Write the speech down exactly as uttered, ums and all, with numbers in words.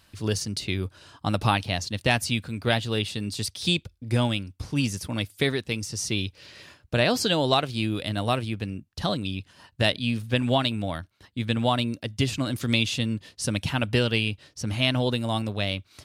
you've listened to on the podcast. And if that's you, congratulations. Just keep going, please. It's one of my favorite things to see. But I also know a lot of you, and a lot of you have been telling me that you've been wanting more. You've been wanting additional information, some accountability, some hand-holding along the way.